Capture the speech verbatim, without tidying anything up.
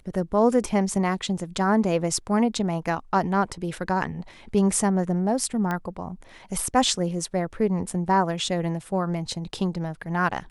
But the bold attempts and actions of John Davis, born at Jamaica, ought not to be forgotten, being some of the most remarkable, especially his rare prudence and valor showed in the forementioned Kingdom of Granada.